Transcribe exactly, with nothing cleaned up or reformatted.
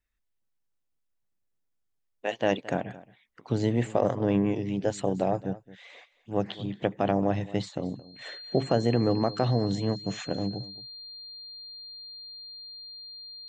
Verdade, cara. Inclusive, falando em vida saudável, vou aqui preparar uma refeição. Vou fazer o meu macarrãozinho com frango.